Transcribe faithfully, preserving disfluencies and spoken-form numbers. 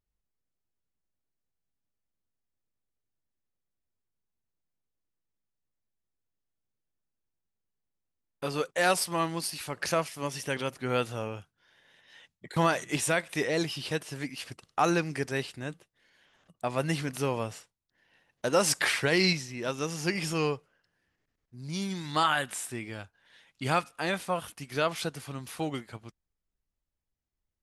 Also erstmal muss ich verkraften, was ich da gerade gehört habe. Guck mal, ich sag dir ehrlich, ich hätte wirklich mit allem gerechnet, aber nicht mit sowas. Also das ist crazy. Also das ist wirklich so, niemals, Digga. Ihr habt einfach die Grabstätte von einem Vogel kaputt.